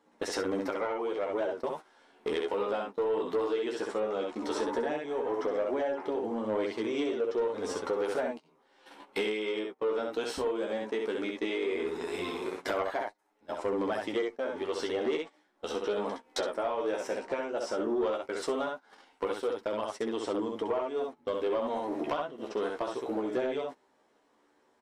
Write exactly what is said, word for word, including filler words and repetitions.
especialmente Rahue y Rahue Alto. Eh, por lo tanto, dos de ellos se fueron al quinto centenario, otro a Rahue Alto, uno en Nueva Ijería y el otro en el sector de Franklin. Eh, por lo tanto, eso obviamente permite eh, trabajar de una forma más directa. Yo lo señalé, nosotros hemos tratado de acercar la salud a las personas, por eso estamos haciendo Salud en tu Barrio, donde vamos ocupando nuestros espacios comunitarios